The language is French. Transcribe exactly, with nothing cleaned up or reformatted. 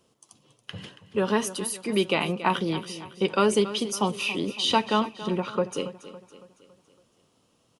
Le reste du Scooby-Gang arrive et Oz et Pete s'enfuient chacun de leur côté.